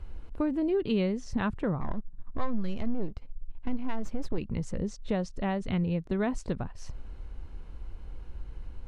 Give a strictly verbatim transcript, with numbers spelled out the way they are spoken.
For the newt is, after all, only a newt, and has his weaknesses just as any of the rest of us.